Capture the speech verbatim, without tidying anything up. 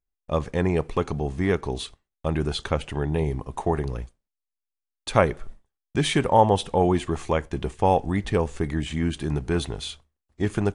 of any applicable vehicles under this customer name accordingly. Type. This should almost always reflect the default retail figures used in the business. If in the